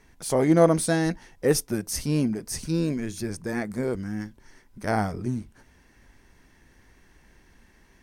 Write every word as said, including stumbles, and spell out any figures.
So, you know what I'm saying? It's the team. The team is just that good, man. Golly.